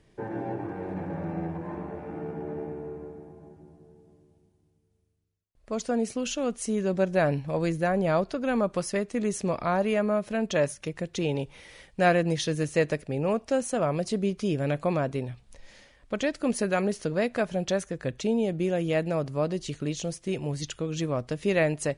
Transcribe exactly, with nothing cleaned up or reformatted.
Poštovani slušaoci, dobar dan. Ovo izdanje Autograma posvetili smo arijama Franceske Caccini. Narednih šezdesetak minuta sa vama će biti Ivana Komadina. Početkom sedamnaestog veka Franceska Caccini je bila jedna od vodećih ličnosti muzičkog života Firence.